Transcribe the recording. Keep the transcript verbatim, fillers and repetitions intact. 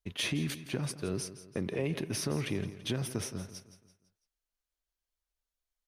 a Chief Justice, and eight Associate Justices.